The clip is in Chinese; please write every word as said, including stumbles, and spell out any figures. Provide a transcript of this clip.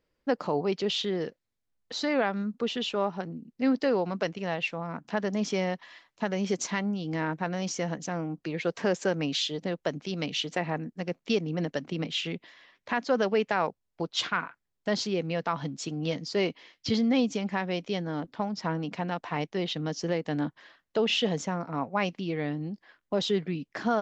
那口味就是，虽然不是说很，因为对我们本地来说啊，它的那些它的一些餐饮啊，它的那些很像，比如说特色美食，那个本地美食，在它那个店里面的本地美食，它做的味道不差，但是也没有到很惊艳。所以其实那一间咖啡店呢，通常你看到排队什么之类的呢，都是很像啊、外地人或是旅客